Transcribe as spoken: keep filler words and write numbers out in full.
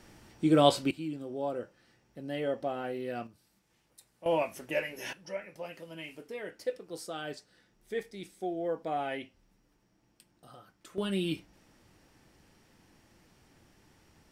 You can also be heating the water. And they are by, um, oh, I'm forgetting, I'm drawing a blank on the name, but they're a typical size, fifty-four by uh, twenty,